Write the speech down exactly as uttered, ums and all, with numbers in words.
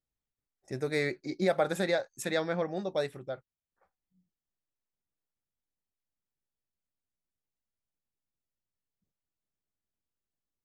Siento que, y, y aparte sería, sería un mejor mundo para disfrutar.